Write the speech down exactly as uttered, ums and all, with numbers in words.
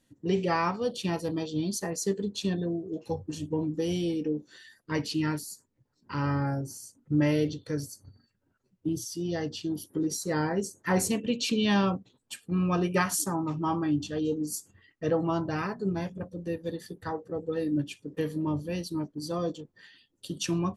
ligava, tinha as emergências, aí sempre tinha ali o, o corpo de bombeiro, aí tinha as, as médicas em si, aí tinha os policiais, aí sempre tinha tipo uma ligação normalmente, aí eles eram mandados, né, para poder verificar o problema. Tipo, teve uma vez um episódio que tinha uma